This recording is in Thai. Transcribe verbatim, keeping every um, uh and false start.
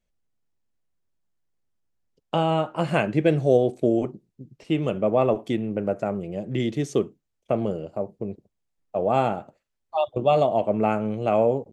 อ่าอาหารที่เป็นโฮลฟู้ดที่เหมือนแบบว่าเรากินเป็นประจำอย่างเงี้ยดีที่สุดเสมอครับคุณแต่ว่าถ้าสมมติว่าเราออกกำลังแล้ว